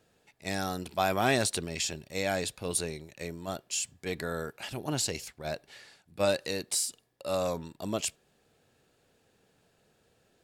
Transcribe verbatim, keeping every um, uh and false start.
And by my estimation, A I is posing a much bigger, I don't want to say threat, but it's um, a much